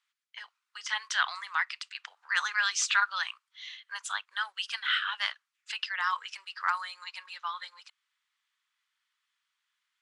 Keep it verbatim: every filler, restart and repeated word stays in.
it, we tend to only market to people really, really struggling. And it's like, no, we can have it figured out. We can be growing. We can be evolving. We can